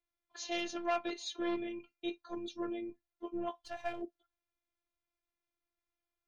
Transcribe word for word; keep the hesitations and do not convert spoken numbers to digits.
Hears a rabbit screaming, it comes running, but not to help.